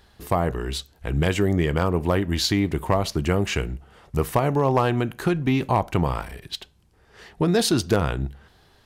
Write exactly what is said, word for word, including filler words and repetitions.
fibers and measuring the amount of light received across the junction, the fiber alignment could be optimized. When this is done,